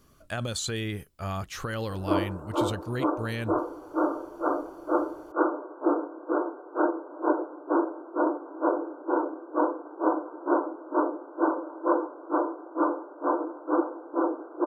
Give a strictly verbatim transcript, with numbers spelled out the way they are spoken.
M S A uh, trailer line, which is a great brand.